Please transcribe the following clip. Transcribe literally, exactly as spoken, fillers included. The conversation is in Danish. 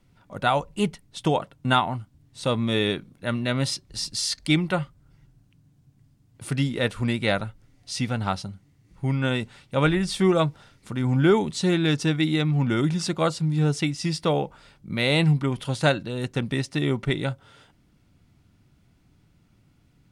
Og der er jo et stort navn, som øh, nærmest skimter, fordi at hun ikke er der. Sifan Hassan. Hun, øh, jeg var lidt i tvivl om, fordi hun løb til, til V M. Hun løb ikke lige så godt, som vi havde set sidste år, men hun blev trods alt øh, den bedste europæer.